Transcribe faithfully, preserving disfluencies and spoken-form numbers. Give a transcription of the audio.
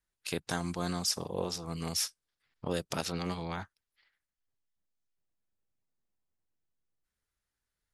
qué tan bueno sos o no, s- o de paso no lo jugás.